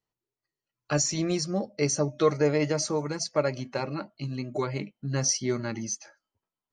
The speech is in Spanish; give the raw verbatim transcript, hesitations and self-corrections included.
Asimismo es autor de bellas obras para guitarra en lenguaje nacionalista.